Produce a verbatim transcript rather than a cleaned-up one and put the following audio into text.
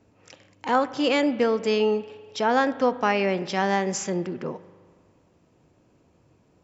L K N Building Jalan Toa Payoh and Jalan Sendudok